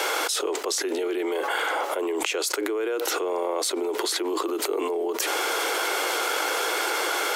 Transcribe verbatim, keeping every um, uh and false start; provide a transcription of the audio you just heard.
В последнее время о нем часто говорят, особенно после выхода нового